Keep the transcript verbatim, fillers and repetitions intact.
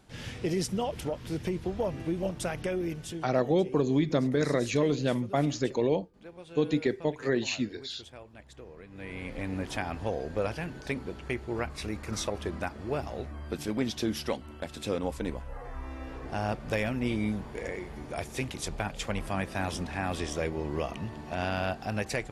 Aragó produí també rajoles llampants de color, tot i que poc reeixides. Uh, they only, uh, I think it's about twenty-five thousand houses they will run, uh, and they take